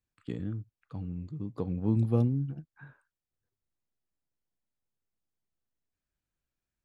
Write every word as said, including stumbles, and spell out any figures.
Kiểu còn còn vương vấn.